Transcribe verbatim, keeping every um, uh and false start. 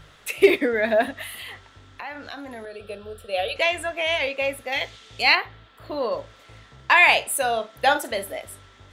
Tira, I'm, I'm in a really good mood today. Are you guys okay? Are you guys good? Yeah? Cool. All right, so down to business.